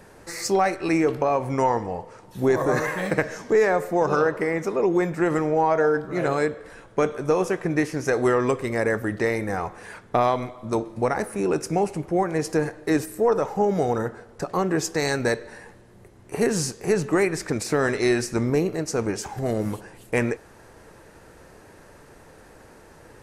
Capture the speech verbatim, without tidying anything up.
Slightly above normal. With a, we have four oh. hurricanes, a little wind-driven water, right. you know, it, but those are conditions that we're looking at every day now. Um, the, what I feel it's most important is to is for the homeowner to understand that his his greatest concern is the maintenance of his home and